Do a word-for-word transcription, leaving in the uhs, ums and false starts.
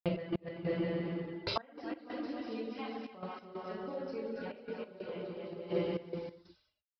twenty twenty-two textbook supported